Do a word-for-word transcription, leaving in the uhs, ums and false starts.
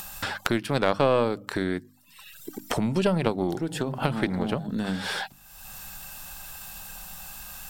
그 일종의 나사 그 본부장이라고 그렇죠. 할 수 있는 거죠. 어, 네.